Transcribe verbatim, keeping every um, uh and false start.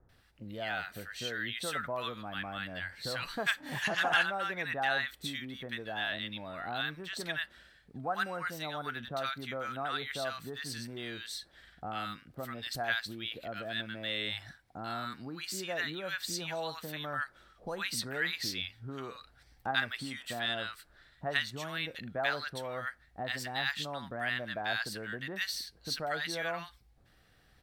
Yeah, uh, for, for sure. sure. You, you sort of boggled my, my mind there. So, so I'm not, I'm not going to dive too deep into that anymore. I'm just going to... One more thing I wanted to talk to you about, Not Yourself, this is news um, from this past week of M M A. Um, we see that U F C Hall of Famer Royce Gracie, who I'm a huge fan of, has joined Bellator as a national brand ambassador. Did this surprise you at all?